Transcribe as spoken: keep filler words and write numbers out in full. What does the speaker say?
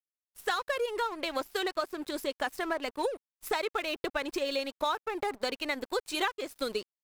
సౌకర్యంగా ఉండే వస్తువుల కోసం చూసే కస్టమర్లకు సరిపడేట్టు పని చేయలేని కార్పెంటర్ దొరికినందుకు చిరాకేస్తుంది.